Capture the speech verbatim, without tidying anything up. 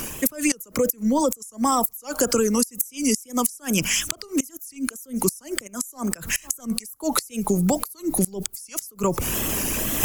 В овец, против молодца сама овца, которая носит сено, сено в сани. Потом везет Сенька Соньку с Санькой на санках. Санки скок, Сеньку в бок, Соньку в лоб, все в сугроб.